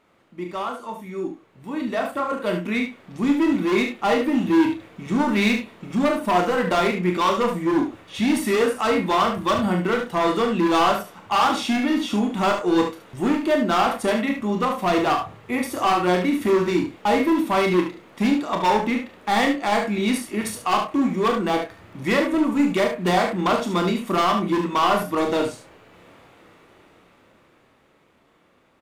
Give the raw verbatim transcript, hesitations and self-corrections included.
Because of you, we left our country. We will read, I will read. You read, your father died because of you. She says, I want one hundred thousand liras or she will shoot her oath. We cannot send it to the Faila. It's already filthy. I will find it. Think about it, and at least it's up to your neck. Where will we get that much money from? Yilmaz brothers?